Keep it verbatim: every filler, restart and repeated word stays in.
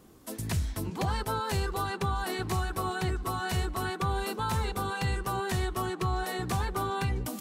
Boy, boy, boy, boy, boy, boy, boy, boy, boy, boy, boy, boy, boy, boy, boy, boy.